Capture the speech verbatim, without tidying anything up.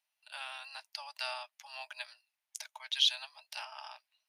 na to da pomognem također ženama da